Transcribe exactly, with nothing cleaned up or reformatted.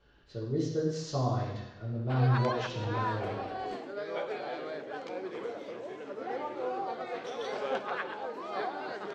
So Risbeth sighed, and the man watched her narrowly.